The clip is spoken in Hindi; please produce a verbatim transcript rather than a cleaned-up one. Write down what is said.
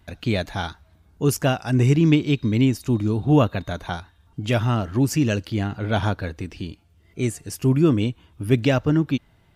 किया था। उसका अंधेरी में एक मिनी स्टूडियो हुआ करता था जहां रूसी लड़कियां रहा करती थी। इस स्टूडियो में विज्ञापनों की